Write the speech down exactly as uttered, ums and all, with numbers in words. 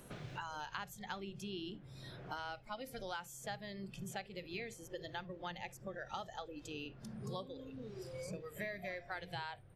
Uh, Epson L E D, uh, probably for the last seven consecutive years, has been the number one exporter of L E D globally. So we're very, very proud of that.